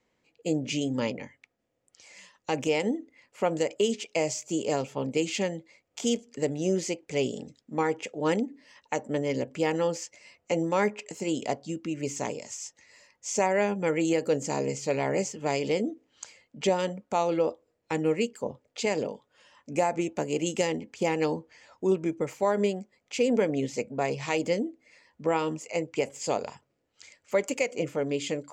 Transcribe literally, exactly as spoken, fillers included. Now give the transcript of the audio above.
in G minor. Again, from the H S T L Foundation, keep the music playing. March first at Manila Pianos and March third at U P Visayas. Sarah Maria Gonzalez Solares, violin. John Paulo Anorico, cello. Gabby Pagirigan, piano, will be performing chamber music by Haydn, Brahms, and Piazzolla. For ticket information,